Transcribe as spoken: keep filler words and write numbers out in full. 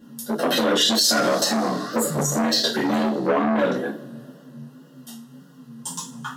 The population of Sadar town was estimated to be nearly one million.